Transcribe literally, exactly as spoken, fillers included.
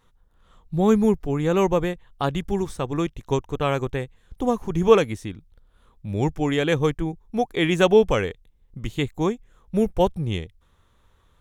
মই মোৰ পৰিয়ালৰ বাবে "আদিপুৰুষ" চাবলৈ টিকট কটাৰ আগতে তোমাক সুধিব লাগিছিল। মোৰ পৰিয়ালে হয়তো মোক এৰি যাবও পাৰে, বিশেষকৈ মোৰ পত্নীয়ে।